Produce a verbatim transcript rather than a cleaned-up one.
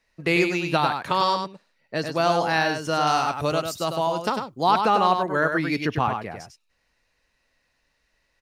daily dot com, as well as uh, I put up stuff all the time. Locked On Auburn, wherever you get your podcast.